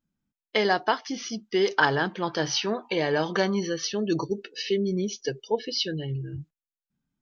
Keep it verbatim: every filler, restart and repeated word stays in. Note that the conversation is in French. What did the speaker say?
Elle a participé à l'implantation et à l'organisation de groupes féministes professionnels.